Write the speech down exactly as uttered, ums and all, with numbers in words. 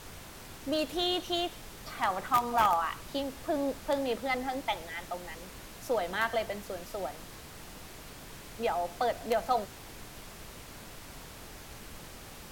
มีที่ที่แถวทองหล่ออ่ะที่เพิ่งเพิ่งมีเพื่อนเพิ่งแต่งงานตรงนั้นสวยมากเลยเป็นสวนๆเดี๋ยวเปิดเดี๋ยวส่ง